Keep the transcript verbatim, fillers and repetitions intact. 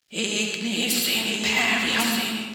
Ignis Imperium.